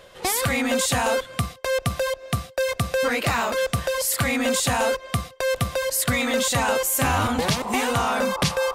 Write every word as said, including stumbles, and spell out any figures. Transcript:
scream and shout, break out, scream and shout, scream and shout, sound the alarm.